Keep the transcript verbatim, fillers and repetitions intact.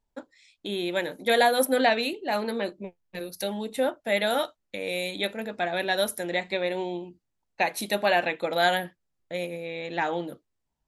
Y bueno, yo la dos no la vi, la uno me, me gustó mucho, pero eh, yo creo que para ver la dos tendrías que ver un cachito para recordar eh, la uno.